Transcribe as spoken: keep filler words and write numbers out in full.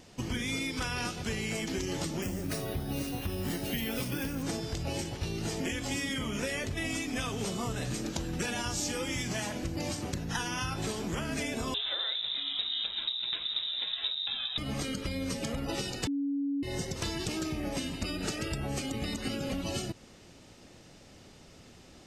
Be my baby when you feel the blue. If you let me know, honey, then I'll show you that I'll come running home.